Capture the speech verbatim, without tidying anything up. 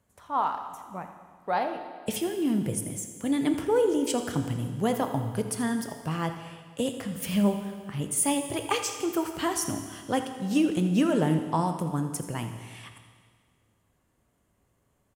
taught. Right. Right? If you're in your own business, when an employee leaves your company, whether on good terms or bad, it can feel, I hate to say it, but it actually can feel personal. Like you and you alone are the one to blame.